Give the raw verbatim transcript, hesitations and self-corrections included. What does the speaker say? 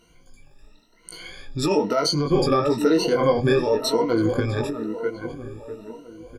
So, da ist unser Konstellator fertig. Hier haben wir auch mehrere Optionen. Also wir können entweder, wir können entweder, wir können